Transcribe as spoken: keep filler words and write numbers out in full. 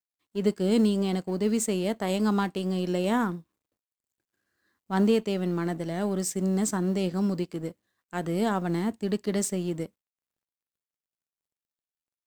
இதுக்கு நீங்க எனக்கு உதவி செய்ய தயங்க மாட்டீங்க இல்லையா? வந்தியத்தேவன் மனதுல ஒரு சின்ன சந்தேகம் உதிக்குது. அது அவனை திடுக்கிட செய்யுது.